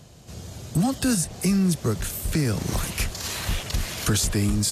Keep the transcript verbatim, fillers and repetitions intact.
What does Innsbruck feel like? Pristine